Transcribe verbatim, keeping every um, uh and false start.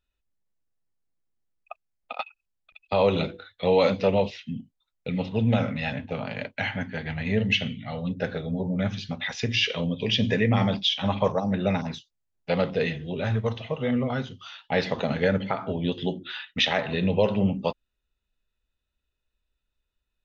هقول لك. هو انت المف- المفروض ما يعني انت، احنا كجماهير مش هن- او انت كجمهور منافس ما تحاسبش او ما تقولش انت ليه ما عملتش، انا حر اعمل اللي انا عايزه. ده مبدئيا، والاهلي برضه حر يعمل اللي هو عايزه. عايز حكام اجانب حقه ويطلب، مش عاقل لانه برضه من